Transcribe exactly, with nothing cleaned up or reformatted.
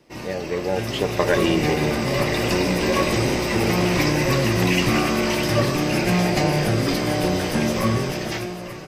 Yan, ganyan ko siya pakainin.